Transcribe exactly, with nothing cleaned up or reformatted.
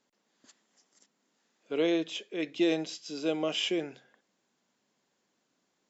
рейдж эгейнст зе машин